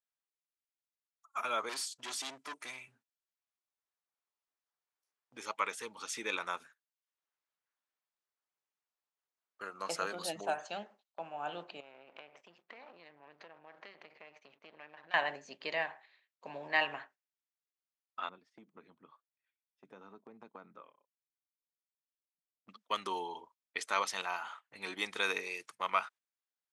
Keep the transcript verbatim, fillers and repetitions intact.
A la vez, yo siento que desaparecemos así de la nada, pero no Esa es tu sabemos muy sensación como algo que existe y en el momento de la muerte deja de existir, no hay más nada, ni siquiera como un alma. ándale, sí, por ejemplo, si te has dado cuenta cuando cuando estabas en la en el vientre de tu mamá,